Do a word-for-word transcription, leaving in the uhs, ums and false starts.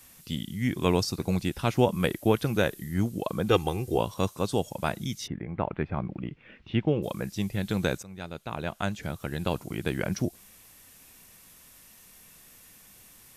抵御俄罗斯的攻击。他说，美国正在与我们的盟国和合作伙伴一起领导这项努力，提供我们今天正在增加的大量安全和人道主义的援助。